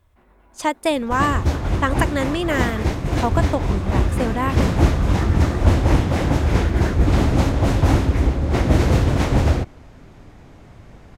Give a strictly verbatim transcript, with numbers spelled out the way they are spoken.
ชัดเจนว่าหลังจากนั้นไม่นานเขาก็ตกหลุมรักเซลดา